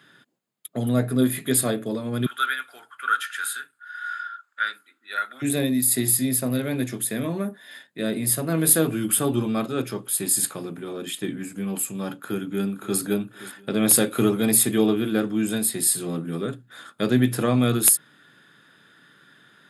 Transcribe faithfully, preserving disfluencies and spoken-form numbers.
Onun hakkında bir fikre sahip olamam. Hani bu da beni korkutur açıkçası. Yani, ya bu yüzden hani sessiz insanları ben de çok sevmem ama ya insanlar mesela duygusal durumlarda da çok sessiz kalabiliyorlar. İşte üzgün olsunlar, kırgın, kızgın ya da mesela kırılgan hissediyor olabilirler. Bu yüzden sessiz olabiliyorlar. Ya da bir travma ya da